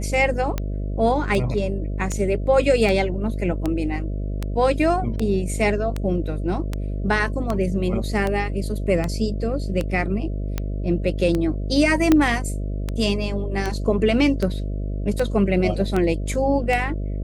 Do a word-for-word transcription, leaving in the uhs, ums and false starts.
cerdo, o hay Ajá. quien hace de pollo y hay algunos que lo combinan. Pollo Mm, y cerdo juntos, ¿no? Va como Claro. desmenuzada esos pedacitos de carne en pequeño. Y además tiene unos complementos. Estos Vale. complementos son lechuga,